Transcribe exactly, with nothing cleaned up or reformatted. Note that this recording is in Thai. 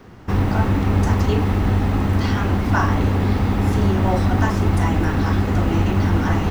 ก็จากที่ทางฝ่ายซีอีโอเขาตัดสินใจมาค่ะคือตรงนี้เอ็มทำอะไร